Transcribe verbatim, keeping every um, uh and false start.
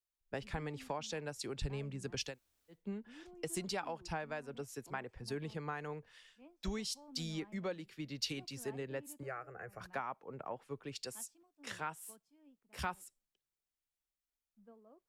Weil ich kann mir nicht vorstellen, dass die Unternehmen diese Bestände halten. Es sind ja auch teilweise, das ist jetzt meine persönliche Meinung, durch die Überliquidität, die es in den letzten Jahren einfach gab und auch wirklich das krass, krass